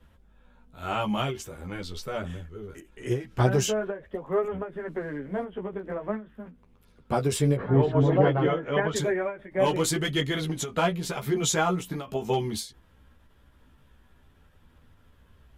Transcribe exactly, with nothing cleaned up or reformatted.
Α, μάλιστα, ναι, σωστά, ναι, βέβαια. Ε, πάντως... ε, εντάξει, και ο χρόνος μας είναι περιορισμένος, οπότε καταλαβαίνετε. Πάντως είναι χρήσιμο για να... Όπως, όπως είπε και ο κ. Μητσοτάκης, αφήνω σε άλλους την αποδόμηση.